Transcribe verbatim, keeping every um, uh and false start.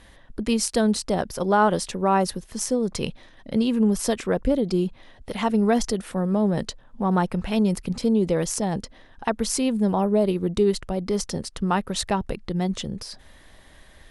but these stone steps allowed us to rise with facility, and even with such rapidity that, having rested for a moment, while my companions continued their ascent, I perceived them already reduced by distance to microscopic dimensions.